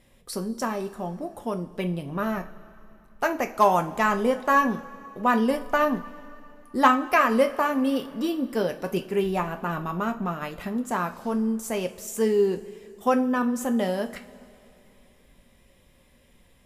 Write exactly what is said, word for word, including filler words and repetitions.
สนใจของผู้คนเป็นอย่างมากตั้งแต่ก่อนการเลือกตั้งวันเลือกตั้งหลังการเลือกตั้งนี้ยิ่งเกิดปฏิกิริยาตามมามากมายทั้งจากคนเสพสื่อคนนำเสนอ